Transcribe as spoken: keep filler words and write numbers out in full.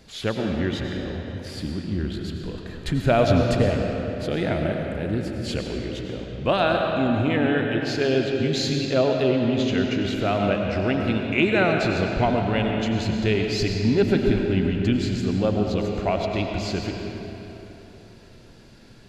Several years ago. Let's see, what year is this book? two thousand ten. So yeah, that, that is several years ago. But in here it says U C L A researchers found that drinking eight ounces of pomegranate juice a day significantly reduces the levels of prostate-specific